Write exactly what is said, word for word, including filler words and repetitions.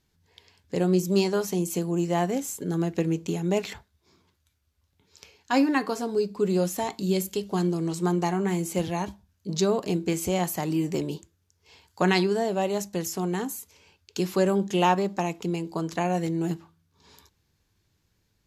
pero mis miedos e inseguridades no me permitían verlo. Hay una cosa muy curiosa y es que cuando nos mandaron a encerrar, yo empecé a salir de mí. Con ayuda de varias personas que fueron clave para que me encontrara de nuevo.